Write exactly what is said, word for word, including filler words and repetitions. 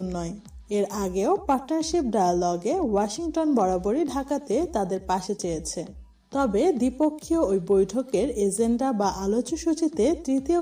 নয়। এর আগেও পার্টনারশিপ ডায়ালগে ওয়াশিংটন বরাবরই ঢাকাতে তাদের পাশে চেয়েছে। তবে দ্বিপক্ষীয় ওই বৈঠকের এজেন্ডা বা আলোচ্যসূচিতে তৃতীয়